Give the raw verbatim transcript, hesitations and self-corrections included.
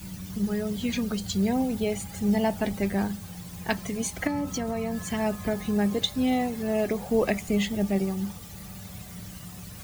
Moją dzisiejszą gościnią jest Nela Partega, aktywistka działająca proklimatycznie w ruchu Extinction Rebellion.